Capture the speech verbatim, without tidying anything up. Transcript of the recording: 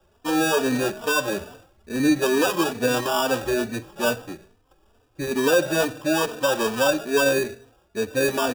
sword in their trouble, and he delivered them out of their distresses. He led them forth by the right way, that they might